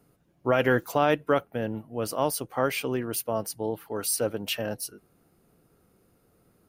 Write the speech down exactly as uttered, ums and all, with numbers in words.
Writer Clyde Bruckman was also partially responsible for "Seven Chances".